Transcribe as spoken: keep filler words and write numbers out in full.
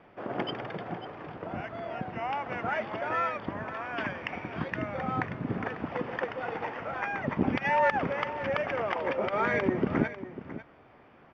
Excellent job, everybody. Nice job. All right. Nice job. Let's give everybody a clap. See you in San Diego. All right.